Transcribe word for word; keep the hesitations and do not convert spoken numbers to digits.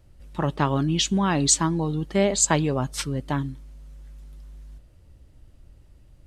Protagonismoa izango dute saio batzuetan.